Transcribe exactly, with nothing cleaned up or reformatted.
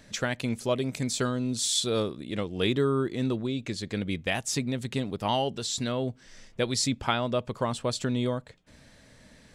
tracking flooding concerns, uh, you know, later in the week? Is it going to be that significant with all the snow that we see piled up across western New York?